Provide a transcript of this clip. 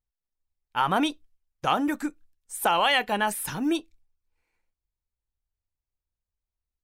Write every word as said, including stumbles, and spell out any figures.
甘み、弾力、爽やかな酸味。